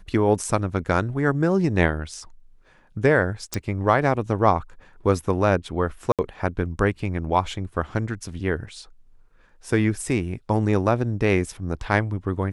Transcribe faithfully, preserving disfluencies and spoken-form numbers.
You old son of a gun, we are millionaires." There, sticking right out of the rock, was the ledge where Float had been breaking and washing for hundreds of years. So you see, only eleven days from the time we were going